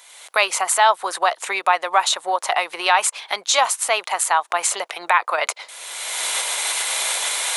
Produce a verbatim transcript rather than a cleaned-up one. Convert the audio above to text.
Grace herself was wet through by the rush of water over the ice and just saved herself by slipping backward.